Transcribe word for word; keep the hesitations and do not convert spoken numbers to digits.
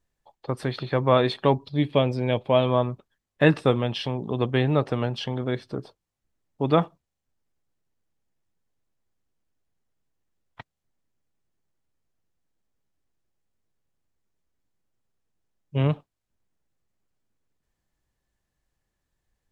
tatsächlich. Aber ich glaube, Briefwahlen sind ja vor allem an ältere Menschen oder behinderte Menschen gerichtet, oder? Mhm.